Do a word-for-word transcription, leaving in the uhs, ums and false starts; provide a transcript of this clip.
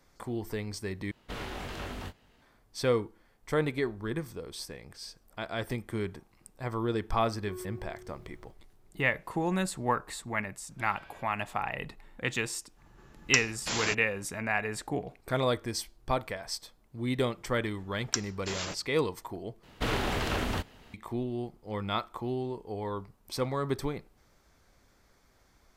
cool things they do. So trying to get rid of those things, I, I think could have a really positive impact on people. Yeah, coolness works when it's not quantified. It just is what it is, and that is cool. Kind of like this podcast. We don't try to rank anybody on a scale of cool. Cool or not cool or somewhere in between.